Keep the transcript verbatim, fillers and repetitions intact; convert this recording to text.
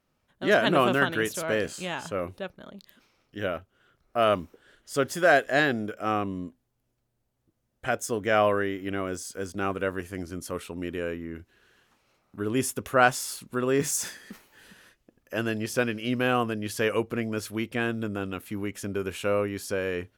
yeah, no, and they're a great story. Space. Yeah, so, definitely. Yeah. Um, so to that end, um, Petzl Gallery, you know, as as now that everything's in social media, you release the press release, and then you send an email, and then you say opening this weekend, and then a few weeks into the show, you say